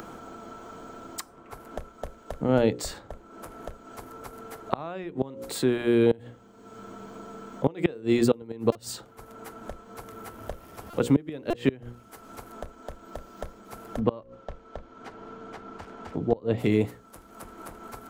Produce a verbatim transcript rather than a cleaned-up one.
Right. I want to... I want to get these on the main bus, which may be an issue, but what the hey.